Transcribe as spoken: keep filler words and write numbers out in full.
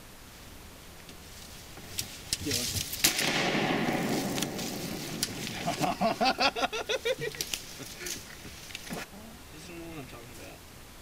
This is the one I'm talking about.